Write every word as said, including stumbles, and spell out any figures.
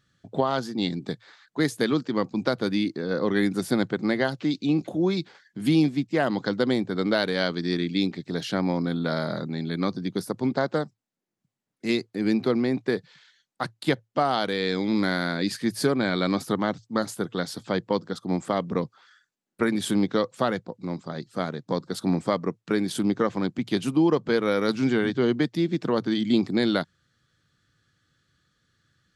quasi niente. Questa è l'ultima puntata di eh, Organizzazione per Negati, in cui vi invitiamo caldamente ad andare a vedere i link che lasciamo nella, nelle note di questa puntata e eventualmente acchiappare una iscrizione alla nostra mar- masterclass Fai podcast come un fabbro, prendi sul micro- fare po- non fai, fare podcast come un fabbro, prendi sul microfono e picchia giù duro per raggiungere i tuoi obiettivi. Trovate i link nella